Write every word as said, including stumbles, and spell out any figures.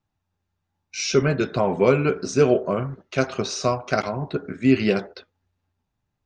Chemin de Tanvol, zéro un, quatre cent quarante Viriat